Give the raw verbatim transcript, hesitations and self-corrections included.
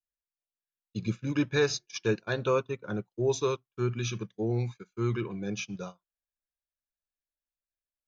Die Geflügelpest stellt eindeutig eine große tödliche Bedrohung für Vögel und Menschen dar.